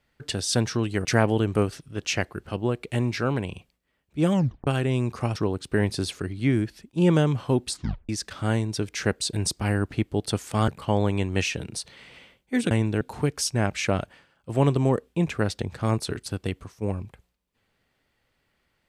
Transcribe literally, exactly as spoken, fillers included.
to Central Europe, traveled in both the Czech Republic and Germany. Beyond providing cross-cultural experiences for youth, E M M hopes these kinds of trips inspire people to find calling and missions. Here's a their quick snapshot of one of the more interesting concerts that they performed.